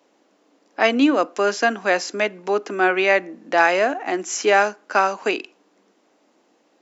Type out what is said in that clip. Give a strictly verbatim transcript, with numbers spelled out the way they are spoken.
I knew a person who has met both Maria Dyer and Sia Kah Hui.